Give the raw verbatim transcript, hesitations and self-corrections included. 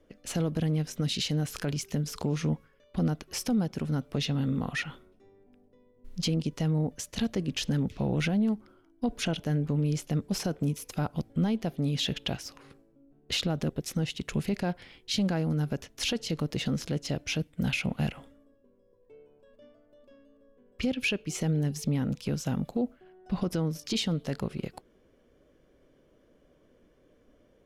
Salobreña wznosi się na skalistym wzgórzu ponad sto metrów nad poziomem morza. Dzięki temu strategicznemu położeniu obszar ten był miejscem osadnictwa od najdawniejszych czasów. Ślady obecności człowieka sięgają nawet trzeciego tysiąclecia przed naszą erą. Pierwsze pisemne wzmianki o zamku pochodzą z dziesiątego wieku.